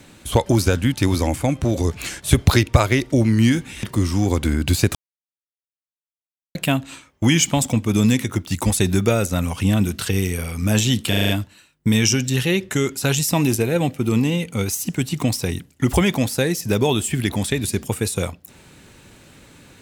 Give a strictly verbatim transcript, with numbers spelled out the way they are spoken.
soit aux adultes et aux enfants pour euh, se préparer au mieux quelques jours de, de cette hein. Oui, je pense qu'on peut donner quelques petits conseils de base, hein, alors rien de très euh, magique, hein. Mais je dirais que, s'agissant des élèves, on peut donner euh, six petits conseils. Le premier conseil, c'est d'abord de suivre les conseils de ses professeurs.